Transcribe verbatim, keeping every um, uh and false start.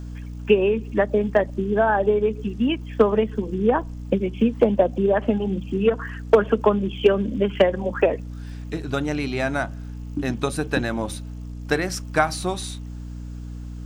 que es la tentativa de decidir sobre su vida, es decir, tentativa de feminicidio por su condición de ser mujer. Eh, doña Liliana, entonces tenemos tres casos